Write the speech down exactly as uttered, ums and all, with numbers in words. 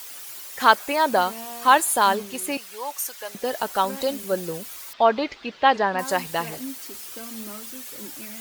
ਖਾਤਿਆਂ ਦਾ ਹਰ ਸਾਲ ਕਿਸੇ ਯੋਗ ਸੁਤੰਤਰ ਅਕਾਊਂਟੈਂਟ ਵੱਲੋਂ ਆਡਿਟ ਕੀਤਾ ਜਾਣਾ ਚਾਹੀਦਾ ਹੈ।